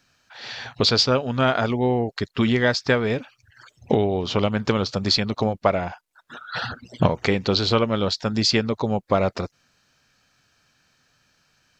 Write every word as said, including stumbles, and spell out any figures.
O sea, ¿es una, algo que tú llegaste a ver o solamente me lo están diciendo como para... Ok, entonces solo me lo están diciendo como para tratar...